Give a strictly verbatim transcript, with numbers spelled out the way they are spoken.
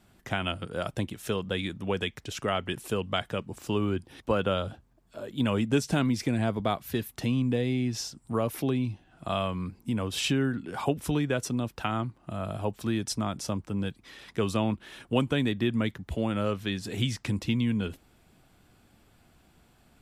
kind of, I think it filled, they, the way they described it, filled back up with fluid. But, uh, uh, you know, this time he's going to have about fifteen days, roughly. Um, you know, sure, hopefully that's enough time. Uh, hopefully it's not something that goes on. One thing they did make a point of is he's continuing to